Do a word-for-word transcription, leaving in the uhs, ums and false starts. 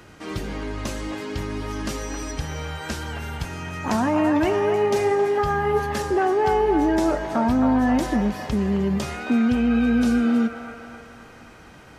I realize the way your eyes deceive me.